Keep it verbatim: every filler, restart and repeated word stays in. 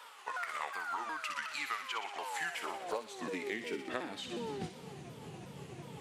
Now the road to the evangelical future runs through the ancient past.